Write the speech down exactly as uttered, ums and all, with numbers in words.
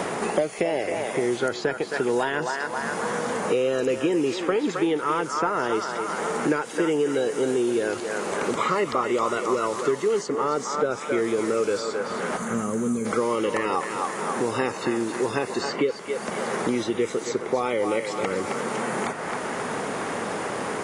Okay, here's our second to the last. And again, these frames being odd sized, not fitting in the in the, uh, the high body all that well. They're doing some odd stuff here. You'll notice uh, when they're drawing it out. We'll have to we'll have to skip, use a different supplier next time.